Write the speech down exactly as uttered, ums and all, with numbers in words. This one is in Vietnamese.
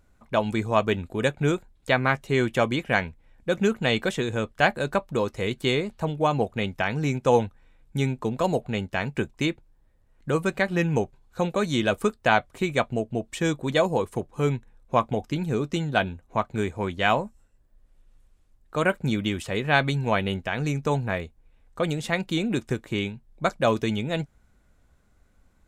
Hoạt động vì hòa bình của đất nước, cha Matthew cho biết rằng đất nước này có sự hợp tác ở cấp độ thể chế thông qua một nền tảng liên tôn, nhưng cũng có một nền tảng trực tiếp. Đối với các linh mục, không có gì là phức tạp khi gặp một mục sư của giáo hội Phục Hưng hoặc một tín hữu Tin Lành hoặc người Hồi giáo. Có rất nhiều điều xảy ra bên ngoài nền tảng liên tôn này. Có những sáng kiến được thực hiện, bắt đầu từ những anh